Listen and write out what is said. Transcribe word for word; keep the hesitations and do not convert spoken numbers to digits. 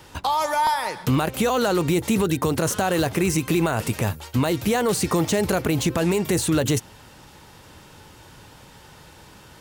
Marchiolla ha l'obiettivo di contrastare la crisi climatica, ma il piano si concentra principalmente sulla gestione